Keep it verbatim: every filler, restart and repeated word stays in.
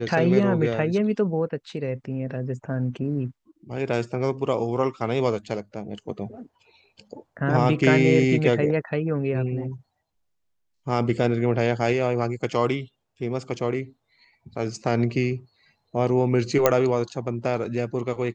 जैसलमेर मिठाइयाँ हो गया मिठाइयाँ भी इसके। तो बहुत अच्छी रहती हैं राजस्थान की। भाई राजस्थान का तो पूरा ओवरऑल खाना ही बहुत अच्छा लगता है मेरे को तो। हाँ, वहाँ बीकानेर की की क्या क्या। मिठाइयाँ खाई होंगी आपने। हम्म, हाँ बीकानेर की मिठाइयाँ खाई और वहाँ की कचौड़ी, फेमस कचौड़ी राजस्थान की। और वो मिर्ची वड़ा भी बहुत अच्छा बनता है, जयपुर का कोई